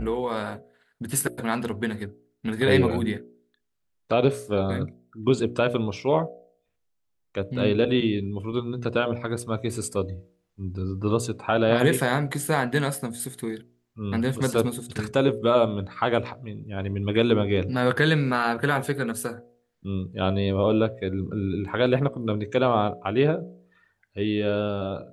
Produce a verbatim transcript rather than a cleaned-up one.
اللي هو بتسلك من عند ربنا كده، من غير اي ايوه مجهود ايوه. يعني. تعرف آه، فاهم. الجزء بتاعي في المشروع كانت قايله امم. لي المفروض ان انت تعمل حاجه اسمها كيس ستادي، دراسه حاله يعني. عارفها يا عم، قصة عندنا اصلا في السوفت وير. مم. عندنا في ماده بس اسمها سوفت وير. بتختلف بقى من حاجه لح... من يعني من مجال لمجال. ما بتكلم مع بتكلم عن الفكره نفسها. مم. يعني بقول لك ال- ال- الحاجه اللي احنا كنا بنتكلم ع- عليها هي